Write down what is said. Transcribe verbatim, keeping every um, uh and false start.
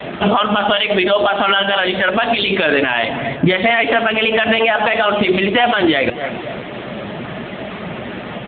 Account password एक video password डालकर register पर क्लिक कर देना है। जैसे रजिस्टर पर क्लिक कर देंगे आपका अकाउंट सिंपली से बन जाएगा।